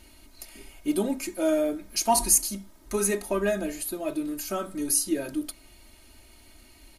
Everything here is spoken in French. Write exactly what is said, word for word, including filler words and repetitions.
Et donc, euh, je pense que ce qui posait problème à, justement à Donald Trump, mais aussi à d'autres